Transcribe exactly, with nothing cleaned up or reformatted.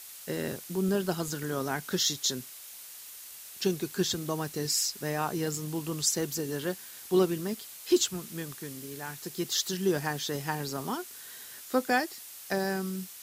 e, bunları da hazırlıyorlar kış için. Çünkü kışın domates veya yazın bulduğunuz sebzeleri bulabilmek hiç mümkün değil. Artık yetiştiriliyor her şey her zaman. Fakat e,